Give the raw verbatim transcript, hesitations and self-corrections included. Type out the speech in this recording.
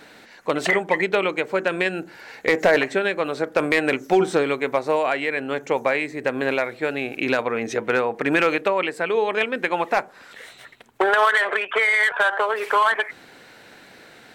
Conocer un poquito lo que fue también estas elecciones, conocer también el pulso de lo que pasó ayer en nuestro país y también en la región y, y la provincia. Pero primero que todo, les saludo cordialmente. ¿Cómo está? Hola, Enrique, a todos y todas.